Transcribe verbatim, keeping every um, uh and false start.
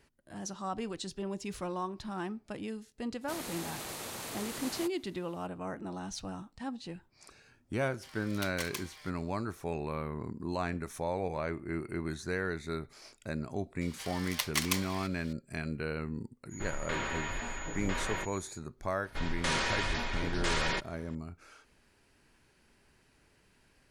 as a hobby, which has been with you for a long time, but you've been developing that. And you've continued to do a lot of art in the last while, haven't you? Yeah, it's been uh, it's been a wonderful uh, line to follow. I it, it was there as a an opening for me to lean on, and and um, yeah, I, I, being so close to the park and being the type of painter I, I am, a,